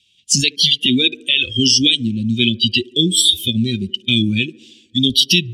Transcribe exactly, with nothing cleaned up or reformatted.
Ces activités web, elles, rejoignent la nouvelle entité Oath formée avec A O L, une entité